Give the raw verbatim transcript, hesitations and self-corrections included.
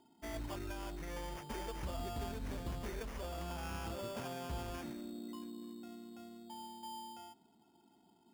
I'm not beautiful, beautiful.